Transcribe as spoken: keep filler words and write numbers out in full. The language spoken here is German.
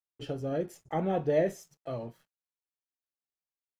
Anna Dest auf.